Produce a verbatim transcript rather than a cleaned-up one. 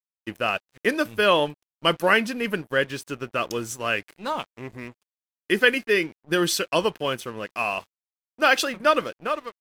that. In the mm-hmm. film, my brain didn't even register that that was, like... No. Mm-hmm. If anything, there were other points where I'm like, ah. Oh. No, actually, none of it. None of it